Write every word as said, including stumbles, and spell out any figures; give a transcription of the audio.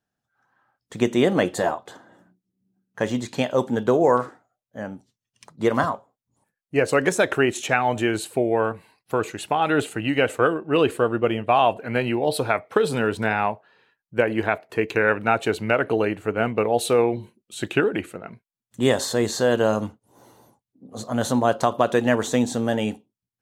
to get the inmates out, because you just can't open the door and get them out. Yeah, so I guess that creates challenges for first responders, for you guys, for really for everybody involved. And then you also have prisoners now that you have to take care of, not just medical aid for them, but also security for them. Yes, they said, um, I know somebody talked about they'd never seen so many